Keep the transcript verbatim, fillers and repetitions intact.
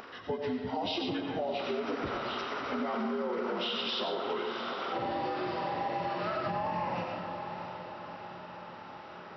but can possibly cause overdose and not merit us to celebrate.